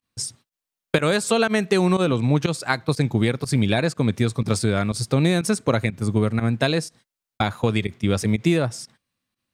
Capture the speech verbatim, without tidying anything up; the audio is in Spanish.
Pero es solamente uno de los muchos actos encubiertos similares cometidos contra ciudadanos estadounidenses por agentes gubernamentales bajo directivas emitidas.